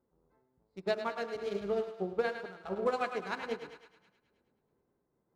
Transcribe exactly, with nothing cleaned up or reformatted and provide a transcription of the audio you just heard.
Chicken mutton తిని ఇన్ని రోజులు కొవ్వే అనుకున్నాను, నవ్వు కూడా పట్టిందా నీకు?